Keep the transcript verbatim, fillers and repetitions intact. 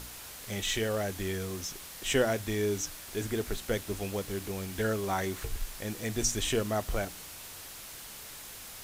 and share ideas, share ideas, just get a perspective on what they're doing, their life, and, and just to share my platform.